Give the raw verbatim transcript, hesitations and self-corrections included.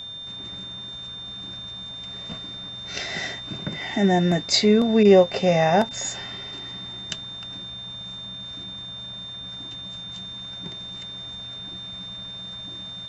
And then the two wheel caps.